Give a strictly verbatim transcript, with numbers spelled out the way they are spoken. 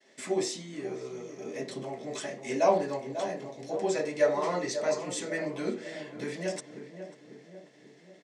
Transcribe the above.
Il faut aussi euh, être dans le concret. Et là, on est dans le concret. Donc on propose à des gamins, l'espace d'une semaine ou deux, de venir